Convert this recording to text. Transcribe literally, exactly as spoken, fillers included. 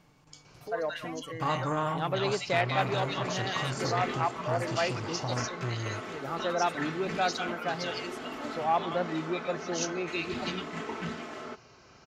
सारे ऑप्शन होते हैं। यहाँ पर देखिए चैट का भी ऑप्शन है, उसके बाद आप और इनवाइट दे सकते हैं। यहाँ से अगर आप वीडियो स्टार्ट करना चाहें तो आप उधर वीडियो पर शो होंगे, क्योंकि